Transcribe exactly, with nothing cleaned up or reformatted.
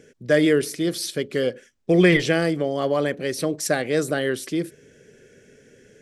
d'Ayerscliff. Ça fait que pour les gens, ils vont avoir l'impression que ça reste dans Ayerscliff.